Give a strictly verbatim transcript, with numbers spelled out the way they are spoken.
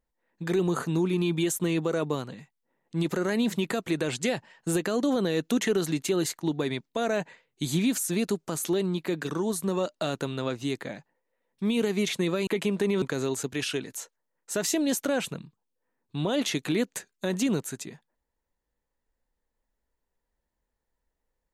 Громыхнули небесные барабаны. Не проронив ни капли дождя, заколдованная туча разлетелась клубами пара, явив свету посланника грозного атомного века. Мира вечной войны каким-то не казался пришелец. Совсем не страшным. Мальчик лет одиннадцати.